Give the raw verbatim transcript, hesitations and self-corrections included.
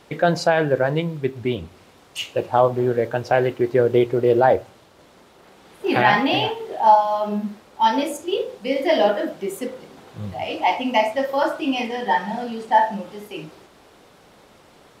reconcile running with being. That how do you reconcile it with your day-to-day life? See, running, um, honestly, builds a lot of discipline, mm. right? I think that's the first thing as a runner you start noticing.